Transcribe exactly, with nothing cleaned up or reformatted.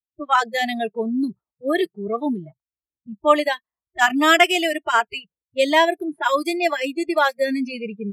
വാഗ്ദാനങ്ങൾക്കൊന്നും ഒരു കുറവുമില്ല. ഇപ്പോൾ ഇതാ കർണാടകയിലെ ഒരു പാർട്ടി എല്ലാവർക്കും സൗജന്യ വൈദ്യുതി വാഗ്ദാനം ചെയ്തിരിക്കുന്നു.